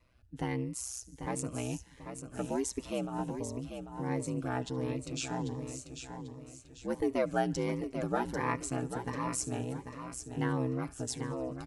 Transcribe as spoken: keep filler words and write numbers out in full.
Then, presently, her voice became audible, rising gradually to shrillness. With it there blended the rougher accents of the housemaid, now in reckless revolt.